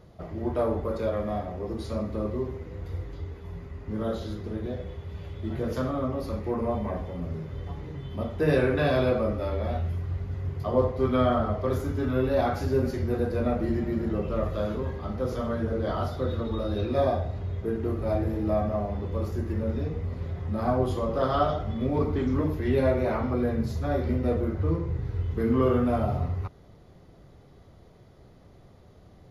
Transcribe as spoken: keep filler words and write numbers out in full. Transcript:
ಊಟ ಉಪಚಾರನ ಒದಗಿಸುವಂಥದ್ದು ನಿರಾಶ್ರಿತರಿಗೆ ಈ ಕೆಲಸನ ನಾನು ಸಂಪೂರ್ಣವಾಗಿ ಮಾಡ್ಕೊಂಡು ಬಂದಿದ್ದೆ. ಮತ್ತೆ ಎರಡನೇ ಅಲೆ ಬಂದಾಗ ಅವತ್ತಿನ ಪರಿಸ್ಥಿತಿನಲ್ಲಿ ಆಕ್ಸಿಜನ್ ಸಿಗದೆ ಜನ ಬೀದಿ ಬೀದಿಲಿ ಒದ್ದಾಡ್ತಾ ಇದ್ರು. ಅಂಥ ಸಮಯದಲ್ಲಿ ಹಾಸ್ಪಿಟಲ್ಗಳಲ್ಲಿ ಎಲ್ಲ ಬೆಡ್ಡು ಖಾಲಿ ಇಲ್ಲ ಅನ್ನೋ ಒಂದು ಪರಿಸ್ಥಿತಿನಲ್ಲಿ ನಾವು ಸ್ವತಃ ಮೂರು ತಿಂಗಳು ಫ್ರೀಯಾಗಿ ಆಂಬುಲೆನ್ಸ್ನ ಇಲ್ಲಿಂದ ಬಿಟ್ಟು ಬೆಂಗಳೂರಿನ